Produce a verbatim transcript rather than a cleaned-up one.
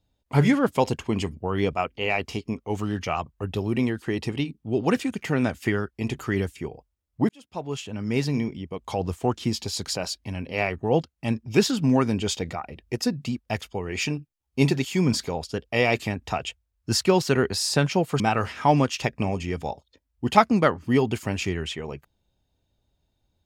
Have you ever felt a twinge of worry about A I taking over your job or diluting your creativity? Well, what if you could turn that fear into creative fuel? We've just published an amazing new ebook called The Four Keys to Success in an A I World, and this is more than just a guide. It's a deep exploration into the human skills that A I can't touch, the skills that are essential for no matter how much technology evolved. We're talking about real differentiators here, like